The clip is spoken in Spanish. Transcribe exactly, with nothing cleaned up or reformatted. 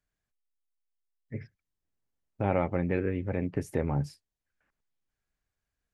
Ex- Claro, aprender de diferentes temas.